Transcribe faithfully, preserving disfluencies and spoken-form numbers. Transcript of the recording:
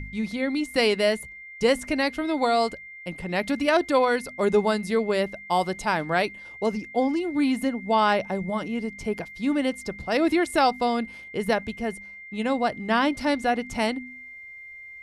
you hear me say this, disconnect from the world and connect with the outdoors or the ones you're with all the time, right? Well, the only reason why I want you to take a few minutes to play with your cell phone is that because, you know what, nine times out of ten,